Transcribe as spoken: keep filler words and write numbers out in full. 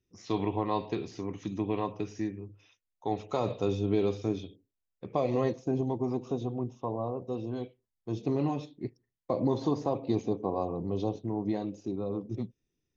sobre o Ronaldo ter- sobre o filho do Ronaldo ter sido convocado, estás a ver? Ou seja, epá, não é que seja uma coisa que seja muito falada, estás a ver? Mas também não acho que. Pá, uma pessoa sabe que ia ser falada, mas acho que não havia a necessidade